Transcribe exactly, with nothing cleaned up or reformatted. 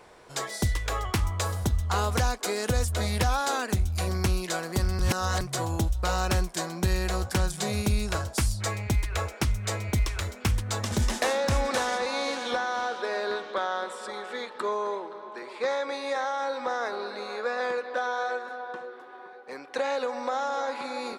Habrá que respirar y mirar bien adentro para entender otras vidas. En una isla del Pacífico dejé mi alma en libertad entre lo mágico